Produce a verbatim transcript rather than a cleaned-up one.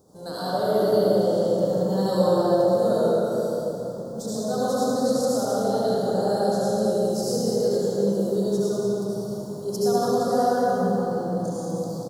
Estamos